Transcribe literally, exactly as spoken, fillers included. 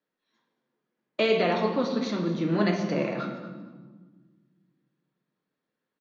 Aide à la reconstruction du monastère.